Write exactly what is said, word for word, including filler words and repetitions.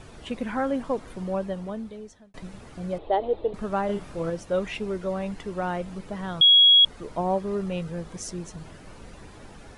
She could hardly hope for more than one day's hunting, and yet that had been provided for as though she were going to ride with the hounds through all the remainder of the season.